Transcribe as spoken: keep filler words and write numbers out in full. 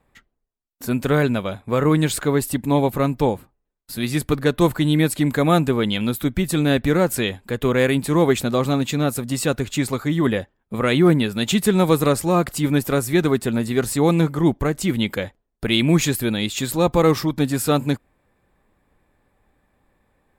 Центрального, Воронежского степного фронтов. В связи с подготовкой немецким командованием наступительной операции, которая ориентировочно должна начинаться в десятых числах июля, в районе значительно возросла активность разведывательно-диверсионных групп противника, преимущественно из числа парашютно-десантных